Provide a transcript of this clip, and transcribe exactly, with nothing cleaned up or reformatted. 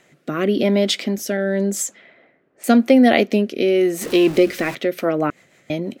body image concerns. Something that I think is a big factor for a lot of men